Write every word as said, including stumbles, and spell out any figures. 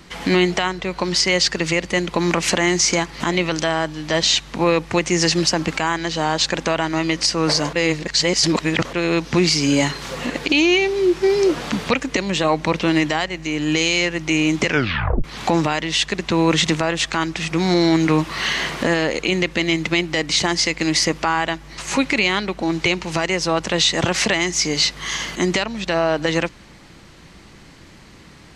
No entanto, eu comecei a escrever tendo como referência, a nível da, das poetisas moçambicanas, a escritora Noemi de Souza, poesia. E porque temos a oportunidade de ler, de interagir com vários escritores de vários cantos do mundo, uh, independentemente da distância que nos separa, fui criando com o tempo várias outras referências. Em termos da, das referências,